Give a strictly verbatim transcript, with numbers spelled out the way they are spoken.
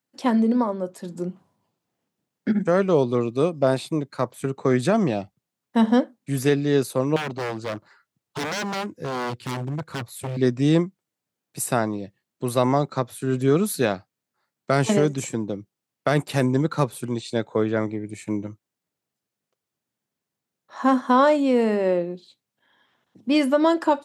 Kendini mi anlatırdın? Şöyle olurdu. Ben şimdi kapsül koyacağım ya. Hı hı. yüz elli yıl sonra orada olacağım. Tamamen e, kendimi kapsüllediğim bir saniye. Bu zaman kapsülü diyoruz ya. Ben şöyle Evet. düşündüm. Ben kendimi kapsülün içine koyacağım gibi düşündüm. Ha hayır. Bir zaman